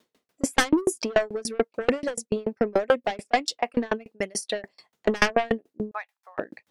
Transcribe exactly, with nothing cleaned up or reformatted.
The Simons deal was reported as being promoted by French Economic Minister Antoine Montborg.